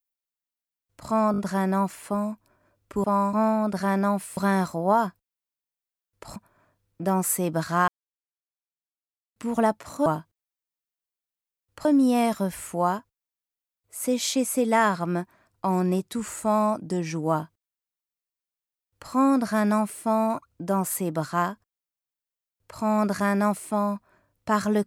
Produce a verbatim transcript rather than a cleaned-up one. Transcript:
Prendre un enfant pour rendre un enfant un roi. Prendre dans ses bras pour la première première fois, sécher ses larmes en étouffant de joie. Prendre un enfant dans ses bras, prendre un enfant par le